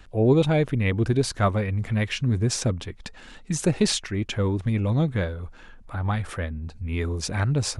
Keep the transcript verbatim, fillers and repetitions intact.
All that I have been able to discover in connection with this subject is the history told me long ago by my friend Niels Andersen.